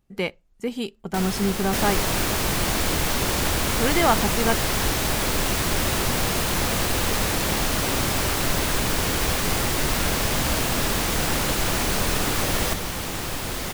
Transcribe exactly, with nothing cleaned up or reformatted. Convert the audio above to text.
でぜひお楽しみください。それでははちがつ